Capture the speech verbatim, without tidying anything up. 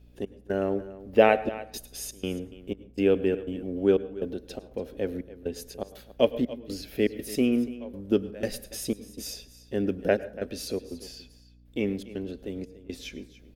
think now that scene in Dear Billy will be at the top of every list of, of people's favorite scene, of the best scenes and the best episodes in Stranger Things history.